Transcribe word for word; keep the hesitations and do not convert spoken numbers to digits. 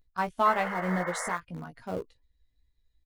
I thought I had another sack in my coat.